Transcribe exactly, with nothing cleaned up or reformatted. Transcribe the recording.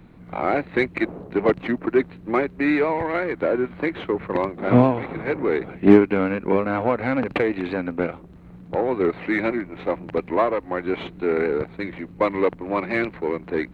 I think it, what you predicted might be all right. I didn't think so for a long time. Oh, making headway. You're doing it. Well, now, what? How many pages in the bill? Oh, there are three hundred and something, but a lot of them are just uh, things you bundle up in one handful and take